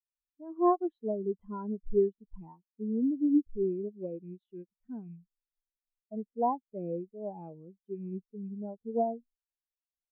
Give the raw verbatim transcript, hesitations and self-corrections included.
Now, however slowly time appears to pass, the end of any period of waiting is sure to come, and its last days or hours generally seem to melt away.